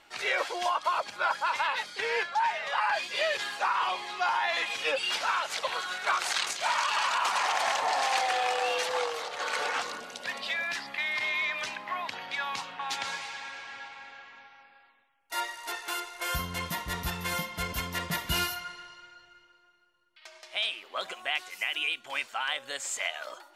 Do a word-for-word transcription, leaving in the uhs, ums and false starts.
You woman! I love you so much! The Jews came and broke your heart. Hey, welcome back to ninety-eight point five The Cell.